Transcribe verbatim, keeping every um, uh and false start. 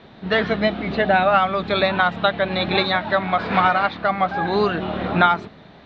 देख सकते हैं पीछे ढाबा, हम लोग चले हैं नाश्ता करने के लिए। यहाँ का महाराष्ट्र का मशहूर नाश्ता